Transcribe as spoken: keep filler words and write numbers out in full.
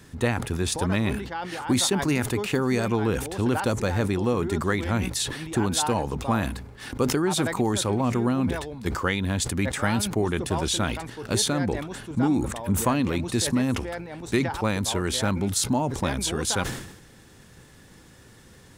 adapt to this demand. We simply have to carry out a lift to lift up a heavy load to great heights to install the plant. But there is, of course, a lot around it. The crane has to be transported to the site, assembled, moved, and finally dismantled. Big plants are assembled, small plants are assembled.